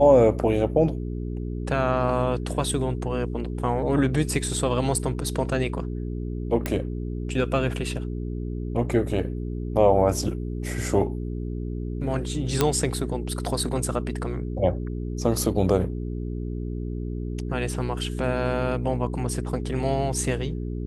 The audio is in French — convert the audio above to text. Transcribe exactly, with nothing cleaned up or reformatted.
euh, pour y répondre? T'as trois secondes pour y répondre. Enfin, on- le but, c'est que ce soit vraiment stamp- spontané, quoi. Ok, Tu dois pas réfléchir. ok, ok. Alors, vas-y, je suis chaud. Bon, dis- disons cinq secondes, parce que trois secondes, c'est rapide quand même. Ouais. Cinq secondes, allez. Allez, ça marche. Bah, bon, on va commencer tranquillement. Série.